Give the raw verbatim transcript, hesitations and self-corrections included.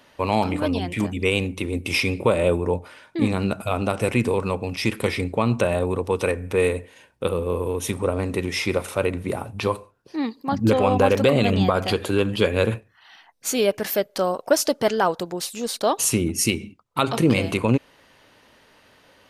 economico, non più Conveniente. di venti venticinque euro, in Mm, and- andata e ritorno con circa cinquanta euro potrebbe eh, sicuramente riuscire a fare il viaggio. mm, Le può molto, andare molto bene un conveniente. budget del genere? Sì, è perfetto. Questo è per l'autobus, giusto? Sì, sì, Ok. altrimenti con